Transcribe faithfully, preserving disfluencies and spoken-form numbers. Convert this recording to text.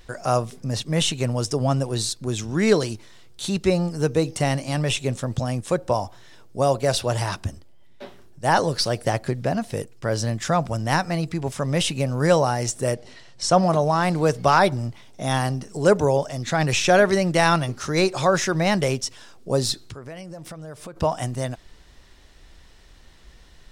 of Michigan was the one that was was really keeping the Big Ten and Michigan from playing football. Well, guess what happened? That looks like that could benefit President Trump when that many people from Michigan realized that someone aligned with Biden and liberal and trying to shut everything down and create harsher mandates was preventing them from their football. And then